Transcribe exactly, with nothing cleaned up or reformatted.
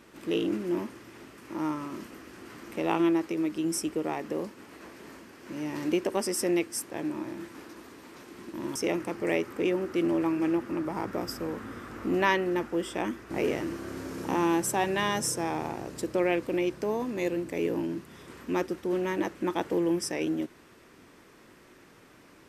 claim, no? Uh, kailangan natin maging sigurado. Ayan. Dito kasi sa next, ano, uh, kasi ang copyright ko yung tinulang manok na bahaba. So, none na po siya. Ayan. Uh, sana sa tutorial ko na ito, mayroon kayong matutunan at makatulong sa inyo.